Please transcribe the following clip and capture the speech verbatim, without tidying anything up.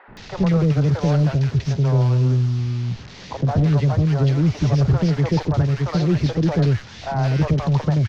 Quindi devo aver trovato anche sentendo i compagni e compagni giornalisti, le persone che si occupano di questa legge sul territorio riportano con me.